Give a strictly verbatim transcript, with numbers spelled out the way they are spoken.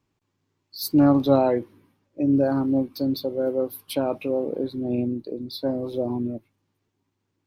Snell Drive in the Hamilton suburb of Chartwell is named in Snell's honour.